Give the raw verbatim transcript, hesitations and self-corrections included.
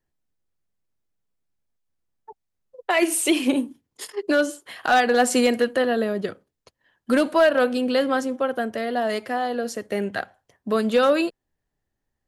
Ay, sí. Nos... A ver, la siguiente te la leo yo. Grupo de rock inglés más importante de la década de los setenta. Bon Jovi,